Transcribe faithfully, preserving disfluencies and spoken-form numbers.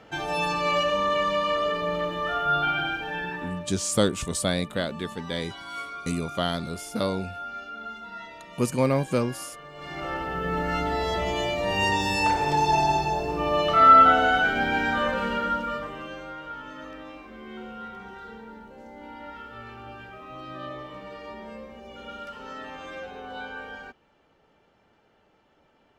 Just search for Same Crap Different Day and you'll find us. So what's going on, fellas?